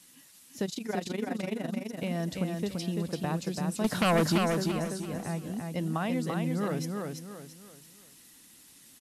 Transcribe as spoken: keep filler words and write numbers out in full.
So she graduated so she from A and M in twenty fifteen with a bachelor's in psychology, psychology, psychology, psychology, psychology and minors in neuroscience.